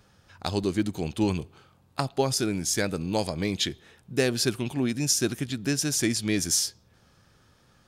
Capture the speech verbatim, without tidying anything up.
A rodovia do Contorno, após ser iniciada novamente, deve ser concluída em cerca de dezesseis meses.